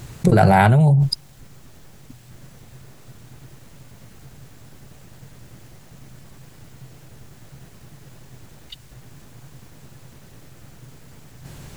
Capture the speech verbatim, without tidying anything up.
Lạ lạ đúng không?